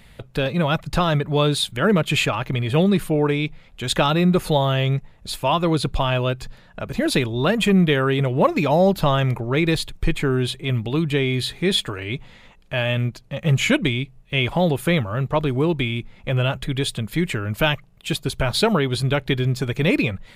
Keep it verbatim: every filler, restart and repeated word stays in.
But, uh, you know, at the time, it was very much a shock. I mean, he's only forty, just got into flying. His father was a pilot. Uh, but here's a legendary, you know, one of the all-time greatest pitchers in Blue Jays history, and and should be a Hall of Famer, and probably will be in the not-too-distant future. In fact, just this past summer, he was inducted into the Canadian